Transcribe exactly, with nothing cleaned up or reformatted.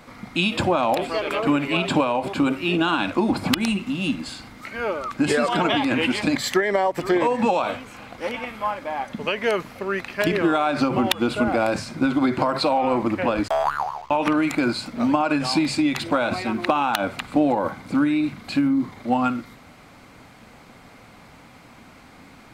E twelve to an E twelve to an E nine. Ooh, three E's. This yep. is going to be interesting. Extreme altitude. Oh boy. He didn't want it back. Well, they go three K. Keep your eyes open for this one, guys. There's going to be parts all over the place. Alderica's modded C C Express in five, four, three, two, one.